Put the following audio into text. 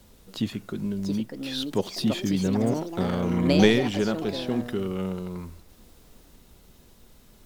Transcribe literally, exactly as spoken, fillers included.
économique, économique sportif, sportif évidemment, évidemment. Euh, mais, mais j'ai l'impression que...